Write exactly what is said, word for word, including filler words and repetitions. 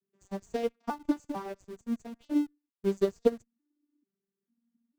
These have saved countless lives since inception. Resistance